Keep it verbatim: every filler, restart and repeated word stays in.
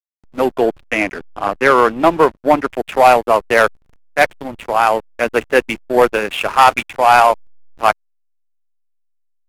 no gold standard. Uh, there are a number of wonderful trials out there, excellent trials. As I said before, the Shahabi trial,